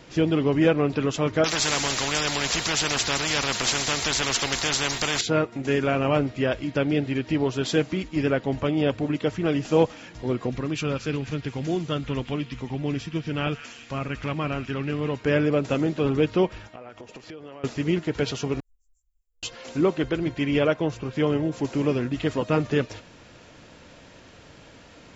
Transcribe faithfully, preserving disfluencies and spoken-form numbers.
del gobierno entre los alcaldes de la Mancomunidad de Municipios de nuestra ría, representantes de los comités de empresa de la Navantia y también directivos de SEPI y de la compañía pública finalizó con el compromiso de hacer un frente común, tanto en lo político como en lo institucional, para reclamar ante la Unión Europea el levantamiento del veto a la construcción naval civil que pesa sobre nosotros, lo que permitiría la construcción en un futuro del dique flotante.